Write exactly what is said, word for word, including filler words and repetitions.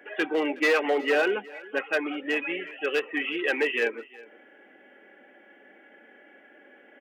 Seconde Guerre mondiale, la famille Lévy se réfugie à Megève.